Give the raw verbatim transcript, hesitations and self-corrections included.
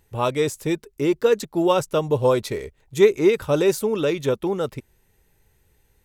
ભાગે સ્થિત એક જ કુવાસ્તંભ હોય છે, જે એક હલેસું લઈ જતું નથી.